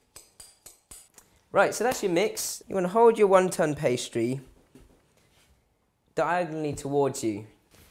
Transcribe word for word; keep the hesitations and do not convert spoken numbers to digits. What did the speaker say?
Right, so that's your mix. You want to hold your one ton pastry diagonally towards you.